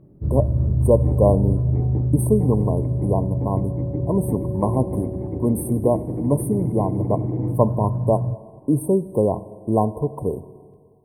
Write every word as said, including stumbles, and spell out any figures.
Z ꯒꯥꯔꯅꯤ ꯏꯁꯩ ꯅꯣꯡꯃꯥꯏ ꯌꯥꯝꯅ ꯄꯥꯝꯃꯤ ꯑꯃꯁꯨꯡ ꯃꯍꯥꯛꯀꯤ ꯄꯨꯟꯁꯤꯗ ꯃꯁꯤꯡ ꯌꯥꯝꯂꯕ ꯐꯝꯄꯥꯛꯇ ꯏꯁꯩ ꯀꯌꯥ ꯂꯥꯟꯊꯣꯛꯈ꯭ꯔꯦ꯫